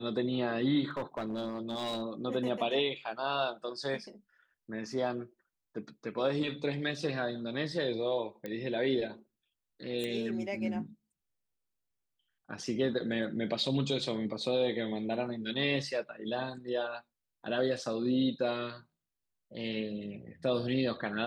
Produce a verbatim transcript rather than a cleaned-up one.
no tenía hijos, cuando no, no tenía pareja, nada. Entonces me decían, te, te podés ir tres meses a Indonesia y yo feliz de la vida. Eh, sí, mira que no. Así que me, me pasó mucho eso, me pasó de que me mandaran a Indonesia, Tailandia, Arabia Saudita, eh, Estados Unidos, Canadá.